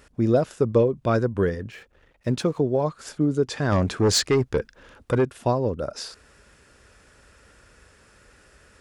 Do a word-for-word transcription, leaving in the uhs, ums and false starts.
We left the boat by the bridge and took a walk through the town to escape it, but it followed us.